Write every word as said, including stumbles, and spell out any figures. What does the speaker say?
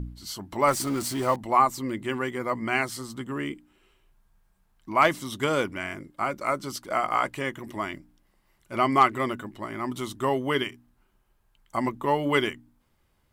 It's a blessing to see her blossom and get ready to get her master's degree. Life is good, man. I, I just, I, I can't complain. And I'm not going to complain. I'm going to just go with it. I'm going to go with it.